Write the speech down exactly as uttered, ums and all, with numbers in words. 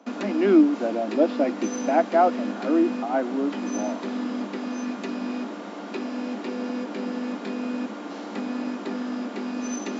I knew that unless I could back out and hurry, I was lost.